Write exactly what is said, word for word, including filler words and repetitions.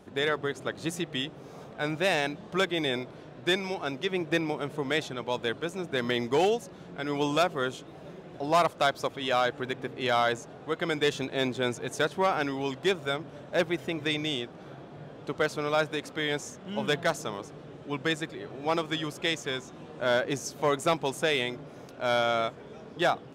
Databricks like G C P, and then plugging in Dinmo and giving Dinmo information about their business, their main goals, and we will leverage a lot of types of A I, predictive A Is, recommendation engines, et cetera, and we will give them everything they need to personalize the experience mm. of their customers. We'll basically, one of the use cases uh, is, for example, saying, uh, yeah,